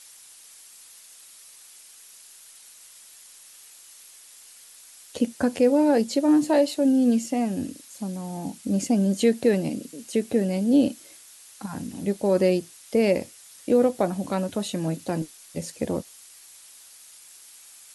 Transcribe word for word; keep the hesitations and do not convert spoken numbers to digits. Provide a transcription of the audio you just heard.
きっかけは、一番最初ににせん、その、にせんじゅうきゅうねん、じゅうきゅうねんに、あの、旅行で行って、ヨーロッパの他の都市も行ったんですけど、